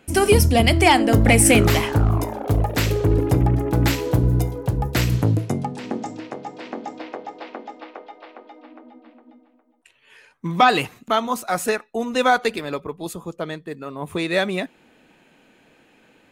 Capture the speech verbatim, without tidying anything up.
Estudios Planeteando presenta. Vale, vamos a hacer un debate que me lo propuso justamente, no, no fue idea mía.